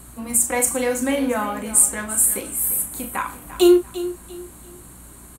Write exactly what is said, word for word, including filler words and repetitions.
Momentos para escolher os melhores para vocês. Que tal?